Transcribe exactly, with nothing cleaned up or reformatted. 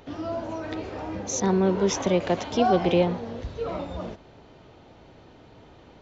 самые быстрые катки в игре